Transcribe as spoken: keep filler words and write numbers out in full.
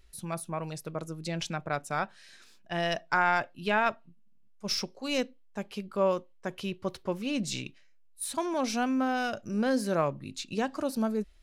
Summa summarum jest to bardzo wdzięczna praca, a ja poszukuję takiego, takiej podpowiedzi, co możemy my zrobić, jak rozmawiać